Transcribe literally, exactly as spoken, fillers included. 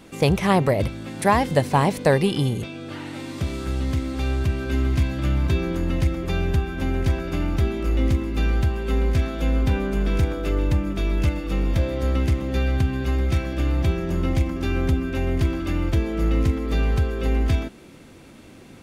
Think hybrid. Drive the five thirty E.